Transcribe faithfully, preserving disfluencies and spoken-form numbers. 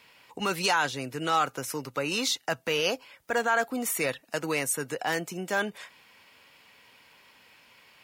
Uma viagem de norte a sul do país, a pé, para dar a conhecer a doença de Huntington.